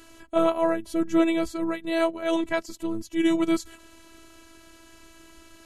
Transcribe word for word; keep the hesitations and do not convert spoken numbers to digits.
Uh, all right, so joining us uh, right now, Ellen Katz is still in studio with us.